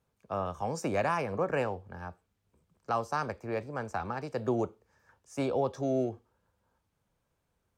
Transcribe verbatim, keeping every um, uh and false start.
เอ่อของเสียได้อย่างรวดเร็วนะครับเราสร้างแบคทีเรียที่มันสามารถที่จะดูด ซี โอ ทู